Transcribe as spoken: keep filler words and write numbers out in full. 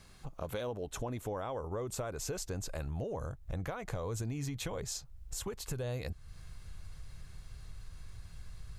Available twenty-four hour roadside assistance and more, and Geico is an easy choice. Switch today and